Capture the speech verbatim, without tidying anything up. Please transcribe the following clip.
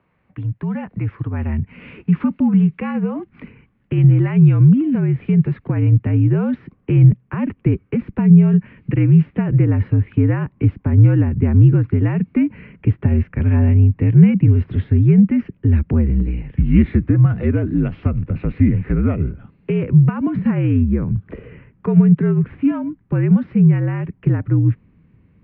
Pintura de Zurbarán, y fue publicado en el año mil novecientos cuarenta y dos en Arte Español, revista de la Sociedad Española de Amigos del Arte, que está descargada en internet y nuestros oyentes la pueden leer. Y ese tema era las santas, así en general. Eh, vamos a ello. Como introducción podemos señalar que la producción